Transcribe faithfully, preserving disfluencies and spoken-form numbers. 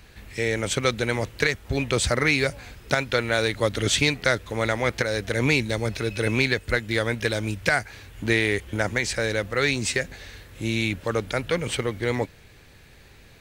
Eh, nosotros tenemos tres puntos arriba, tanto en la de cuatrocientos como en la muestra de tres mil. La muestra de tres mil es prácticamente la mitad de las mesas de la provincia y por lo tanto nosotros queremos